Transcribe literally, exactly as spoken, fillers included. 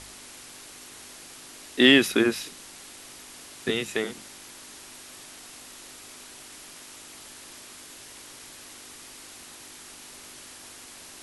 Isso, isso. Sim, sim.